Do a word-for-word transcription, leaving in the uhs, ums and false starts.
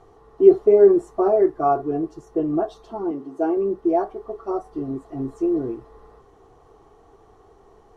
The affair inspired Godwin to spend much time designing theatrical costumes and scenery.